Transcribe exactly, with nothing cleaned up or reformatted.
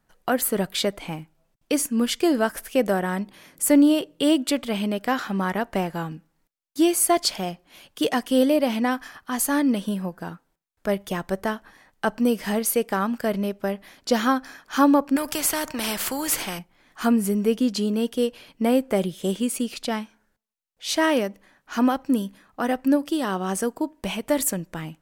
اور سرکشت ہیں۔ اس مشکل وقت کے دوران سنیے ایک جٹ رہنے کا ہمارا پیغام۔ یہ سچ ہے کہ اکیلے رہنا آسان نہیں ہوگا، پر کیا پتہ اپنے گھر سے کام کرنے پر، جہاں ہم اپنوں کے ساتھ محفوظ ہیں، ہم زندگی جینے کے نئے طریقے ہی سیکھ جائیں۔ شاید ہم اپنی اور اپنوں کی آوازوں کو بہتر سن پائیں۔